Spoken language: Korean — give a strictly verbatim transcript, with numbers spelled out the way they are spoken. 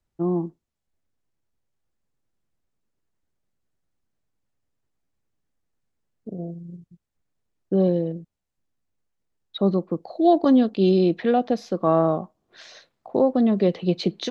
어, 오, 네. 저도 그 코어 근육이 필라테스가 코어 근육에 되게